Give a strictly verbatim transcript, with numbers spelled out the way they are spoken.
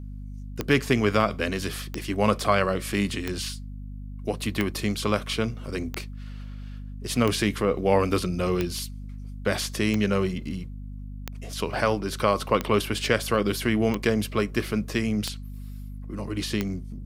The big thing with that then is if, if you want to tire out Fiji is what do you do with team selection? I think it's no secret Warren doesn't know his best team. You know, he, he, he sort of held his cards quite close to his chest throughout those three warm-up games, played different teams. We've not really seen